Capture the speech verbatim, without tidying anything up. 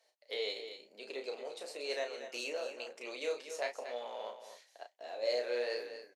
Eh, yo creo que muchos se hubieran hundido, me incluyo quizás como a- haber